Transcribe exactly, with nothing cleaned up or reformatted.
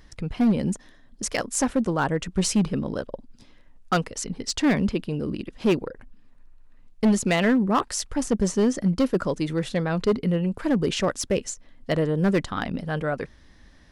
companions, the scout suffered the latter to precede him a little, Uncas in his turn taking the lead of Heyward. In this manner, rocks, precipices, and difficulties were surmounted in an incredibly short space that at another time and under other